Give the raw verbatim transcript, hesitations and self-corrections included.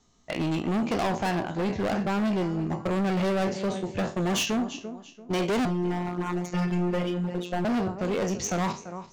يعني ممكن اه فعلا اغلبيه الوقت بعمل المكرونه اللي هي وايت صوص وفراخ ومشروم، نادرا ما بعملها بالطريقه دي بصراحه.